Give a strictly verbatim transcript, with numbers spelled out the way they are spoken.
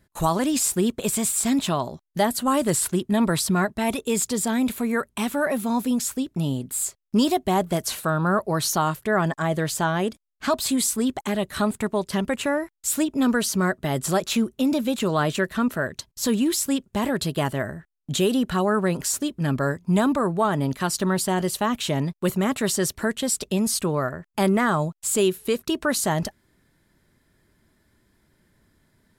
Quality sleep is essential. That's why the Sleep Number Smart Bed is designed for your ever-evolving sleep needs. Need a bed that's firmer or softer on either side? Helps you sleep at a comfortable temperature? Sleep Number Smart Beds let you individualize your comfort, so you sleep better together. J D Power ranks Sleep Number number one in customer satisfaction with mattresses purchased in-store. And now, save fifty percent